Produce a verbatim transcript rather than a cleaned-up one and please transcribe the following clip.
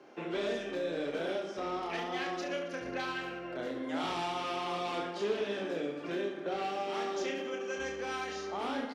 ብንረሳ ቀኛችንም ትክዳን ቀኛችንም ትክዳን አንቺን ብንዘነጋሽ